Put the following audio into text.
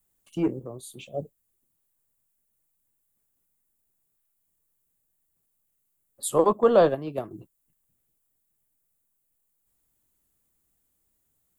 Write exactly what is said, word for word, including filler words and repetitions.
كتير بس مش عارف. بس هو كل اغانيه جامده.